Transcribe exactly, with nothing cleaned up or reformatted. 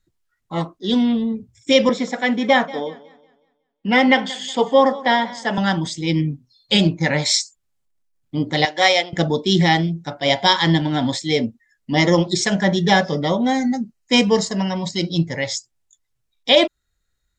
Oh, yung favor siya sa kandidato na nagsusuporta sa mga Muslim interest. Yung kalagayan, kabutihan, kapayapaan ng mga Muslim. Mayroong isang kandidato daw nga nag-favor sa mga Muslim interest. Eh,